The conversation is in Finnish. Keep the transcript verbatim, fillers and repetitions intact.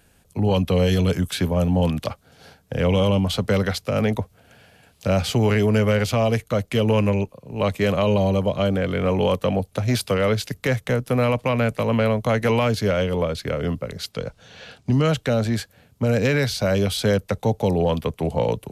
luonto ei ole yksi vain monta. Ei ole olemassa pelkästään niin kuin tämä suuri universaali, kaikkien luonnonlakien alla oleva aineellinen luonto, mutta historiallisesti kehkeytyneellä planeetalla meillä on kaikenlaisia erilaisia ympäristöjä. Niin myöskään siis meidän edessä ei ole se, että koko luonto tuhoutuu.